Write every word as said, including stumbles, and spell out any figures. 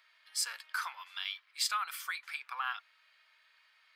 and said, "Come on, mate, you're starting to freak people out."